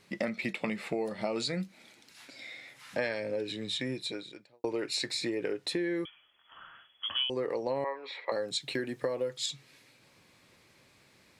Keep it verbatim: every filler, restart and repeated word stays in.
M P twenty-four housing. And as you can see, it says Intel Alert sixty-eight oh two, alert alarms, fire and security products.